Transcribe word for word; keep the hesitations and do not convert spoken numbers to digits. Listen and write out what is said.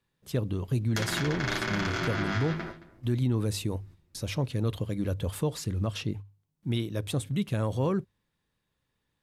En matière de régulation, si le terme est bon, de l'innovation, sachant qu'il y a un autre régulateur fort, c'est le marché. Mais la puissance publique a un rôle